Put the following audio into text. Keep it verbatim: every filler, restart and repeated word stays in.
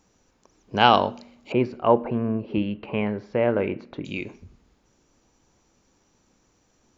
Now he's hoping he can sell it to you.